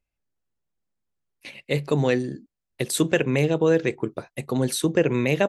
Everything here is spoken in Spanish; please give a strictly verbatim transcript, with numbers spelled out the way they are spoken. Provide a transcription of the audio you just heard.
Es como el, el super mega poder, disculpa, es como el super mega